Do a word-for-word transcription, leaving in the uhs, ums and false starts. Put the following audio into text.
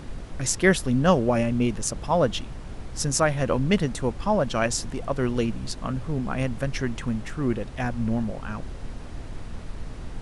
I scarcely know why I made this apology, since I had omitted to apologize to the other ladies on whom I had ventured to intrude at abnormal hours.